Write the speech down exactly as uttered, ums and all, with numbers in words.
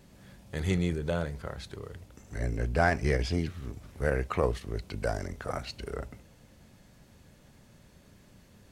And he knew the dining car steward. And the dining, yes, he's very close with the dining car steward.